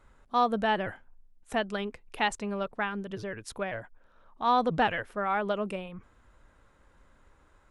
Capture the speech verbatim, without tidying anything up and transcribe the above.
All the better, said Link, casting a look round the deserted square. All the better for our little game.